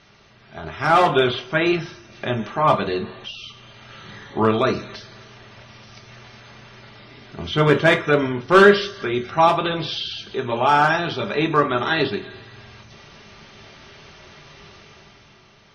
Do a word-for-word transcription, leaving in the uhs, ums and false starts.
And how does faith and providence relate? And so we take them first, the providence in the lives of Abram and Isaac.